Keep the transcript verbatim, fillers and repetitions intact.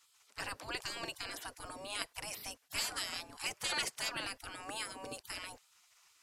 La República Dominicana, su economía crece cada año. Es tan estable la economía dominicana